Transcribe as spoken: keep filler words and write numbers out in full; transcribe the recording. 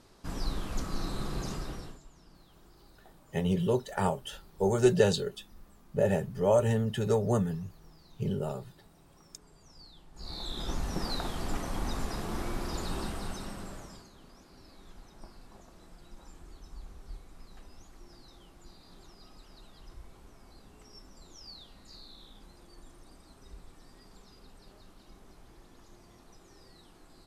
And he looked out over the desert that had brought him to the woman he loved.